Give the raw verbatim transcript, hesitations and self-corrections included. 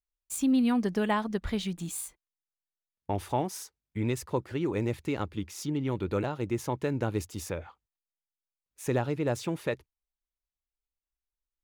six millions de dollars de préjudice. En France, une escroquerie au N F T implique six millions de dollars et des centaines d'investisseurs. C'est la révélation faite